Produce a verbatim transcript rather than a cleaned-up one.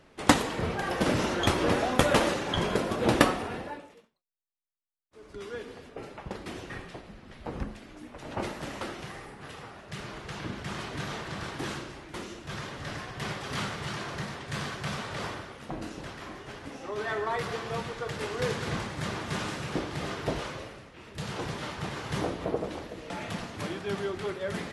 Right and open up the wrist. Well, you did real good. Every